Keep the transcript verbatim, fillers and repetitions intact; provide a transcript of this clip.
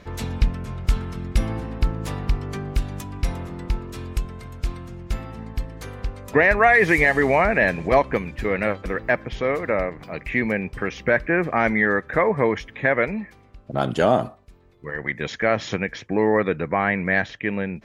Grand Rising, everyone, and welcome to another episode of A Human Perspective. I'm your co-host, Kevin. And I'm John. Where we discuss and explore the divine masculine